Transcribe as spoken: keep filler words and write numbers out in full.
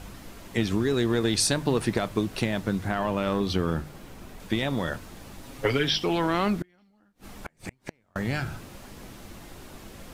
is really, really simple if you got Boot Camp and Parallels or VMware. Are they still around, VMware? I think they are, yeah.